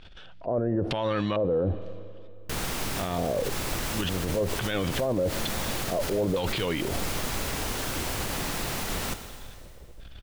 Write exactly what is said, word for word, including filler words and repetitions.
honor your father and mother, uh, which is the first commandment with a promise, uh, or they'll kill you.